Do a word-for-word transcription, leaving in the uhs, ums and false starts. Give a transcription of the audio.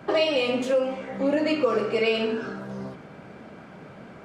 என்றும் உறுதி கொடுக்கிறேன்.